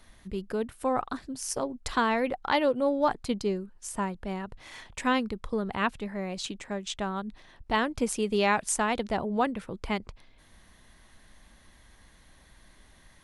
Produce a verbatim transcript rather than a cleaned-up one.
be good, for I'm so tired. I don't know what to do," sighed Bab, trying to pull him after her as she trudged on, bound to see the outside of that wonderful tent.